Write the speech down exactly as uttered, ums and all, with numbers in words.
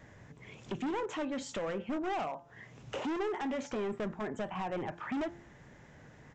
If you don't tell your story, who will? Cannon understands the importance of having a primitive